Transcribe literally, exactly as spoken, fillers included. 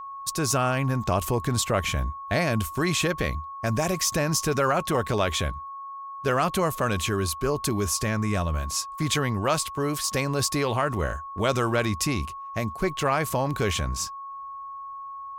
design and thoughtful construction, and free shipping, and that extends to their outdoor collection. Their outdoor furniture is built to withstand the elements, featuring rust-proof stainless steel hardware, weather-ready teak, and quick-dry foam cushions.